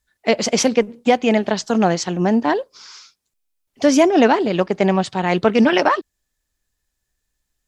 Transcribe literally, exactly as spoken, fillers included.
es, es el que ya tiene el trastorno de salud mental, entonces ya no le vale lo que tenemos para él, porque no le vale.